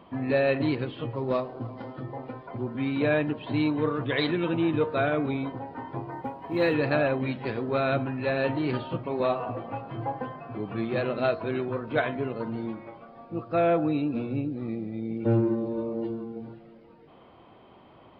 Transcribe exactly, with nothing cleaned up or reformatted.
لا ليه سطوة وبيا نفسي ورجعي للغني لقاوي يا الهاوي تهوى من لا ليه سطوة وبيا الغافل ورجع للغني لقاوي.